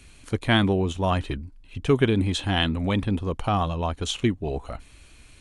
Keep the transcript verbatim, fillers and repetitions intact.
The candle was lighted. He took it in his hand and went into the parlour like a sleepwalker.